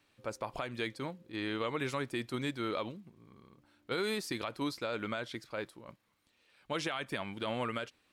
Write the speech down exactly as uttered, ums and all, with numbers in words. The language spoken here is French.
passe par Prime directement. Et vraiment, les gens étaient étonnés de... Ah bon euh, bah oui, c'est gratos, là, le match exprès et tout. Hein. Moi, j'ai arrêté, hein, au bout d'un moment, le match.